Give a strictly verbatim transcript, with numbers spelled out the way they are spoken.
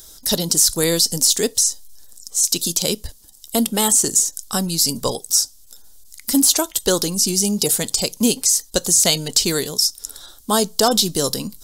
cut into squares and strips, sticky tape, and masses. I'm using bolts. Construct buildings using different techniques, but the same materials. My dodgy building